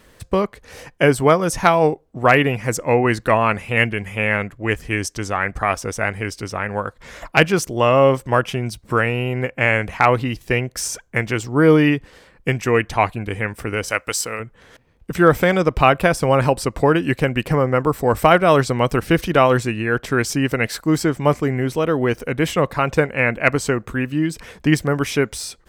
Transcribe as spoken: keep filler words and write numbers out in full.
book, as well as how writing has always gone hand in hand with his design process and his design work. I just love Marcin's brain and how he thinks, and just really enjoyed talking to him for this episode. If you're a fan of the podcast and want to help support it, you can become a member for five dollars a month or fifty dollars a year to receive an exclusive monthly newsletter with additional content and episode previews. These memberships